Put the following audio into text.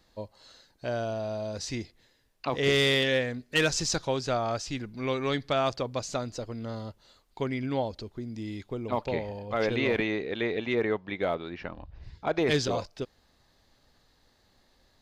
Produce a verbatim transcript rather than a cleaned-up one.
Uh, sì. Okay. E, e la stessa cosa, sì, l'ho, l'ho imparato abbastanza con, con il nuoto, quindi quello un okay. po'... Vabbè, lì eri, lì, lì eri obbligato, diciamo. Adesso, esatto.